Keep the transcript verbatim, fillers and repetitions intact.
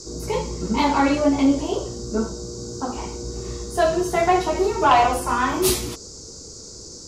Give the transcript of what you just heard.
That's good. Mm-hmm. And are you in any pain? No. Okay. So I'm going to start by checking your vital signs.